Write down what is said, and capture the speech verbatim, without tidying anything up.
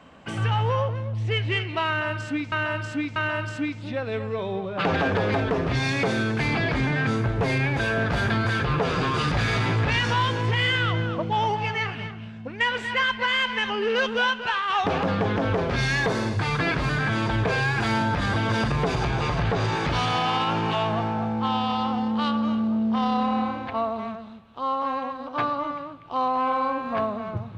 So sit in mine, sweet, mine, sweet, mine, sweet jelly roll. Look about. Ah, ah, ah, ah, ah, ah, ah, ah, ah.